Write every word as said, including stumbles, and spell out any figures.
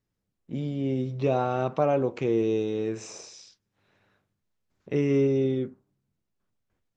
Y ya para lo que es eh,